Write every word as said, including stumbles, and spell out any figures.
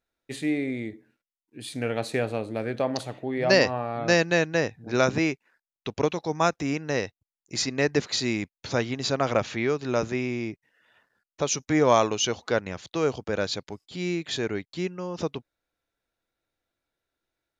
η συνεργασία σας, δηλαδή το άμα σ' ακούει, ναι, άμα... Ναι, ναι, ναι. Δηλαδή το πρώτο κομμάτι είναι η συνέντευξη που θα γίνει σε ένα γραφείο, δηλαδή θα σου πει ο άλλος έχω κάνει αυτό, έχω περάσει από εκεί, ξέρω εκείνο, θα το